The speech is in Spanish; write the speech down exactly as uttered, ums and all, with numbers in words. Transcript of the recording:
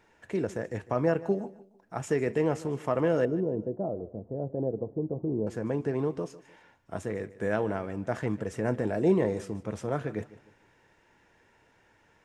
Tranquilo, o sea, spamear Q hace que tengas un farmeo de línea impecable. O sea, llegas a tener doscientos minions en veinte minutos, hace que te da una ventaja impresionante en la línea y es un personaje que